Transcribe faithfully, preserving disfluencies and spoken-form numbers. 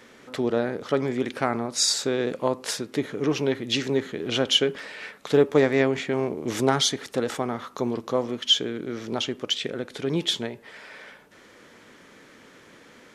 Chronimy Wielkanoc od tych różnych dziwnych rzeczy, które pojawiają się w naszych telefonach komórkowych czy w naszej poczcie elektronicznej.